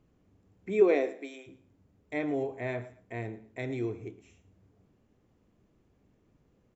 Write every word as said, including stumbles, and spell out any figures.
P O S B, M O F and N U H